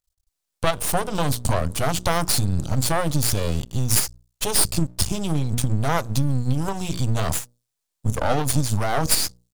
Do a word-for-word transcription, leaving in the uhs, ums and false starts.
But for the most part, Josh Doctson, I'm sorry to say, is just continuing to not do nearly enough with all of his routes